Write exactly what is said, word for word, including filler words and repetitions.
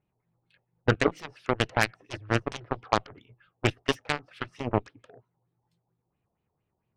The basis for the tax is residential property, with discounts for single people.